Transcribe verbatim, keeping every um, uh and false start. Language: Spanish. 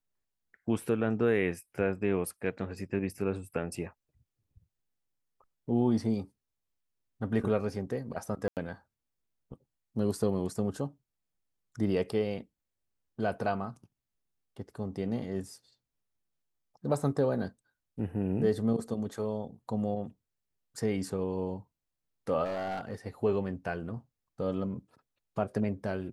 Justo hablando de estas de Oscar, no sé si te has visto La Sustancia. Uy, sí, una película reciente, bastante buena. Me gustó, me gustó mucho. Diría que la trama que contiene es, es bastante buena. De Ujú. hecho, me gustó mucho cómo se hizo todo ese juego mental, ¿no? Toda la parte mental